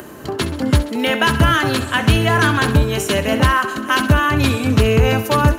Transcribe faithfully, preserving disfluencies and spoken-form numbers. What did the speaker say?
Nebakani adiyara makinye sebela akani me for